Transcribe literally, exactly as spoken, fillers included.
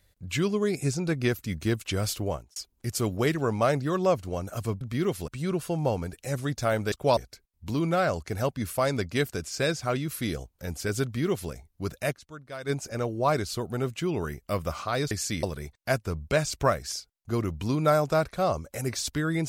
Jewelry isn't a gift you give just once. It's a way to remind your loved one of a beautiful, beautiful moment every time they squat it. Blue Nile can help you find the gift that says how you feel and says it beautifully, with expert guidance and a wide assortment of jewelry of the highest quality at the best price. Go to Blue Nile dot com and experience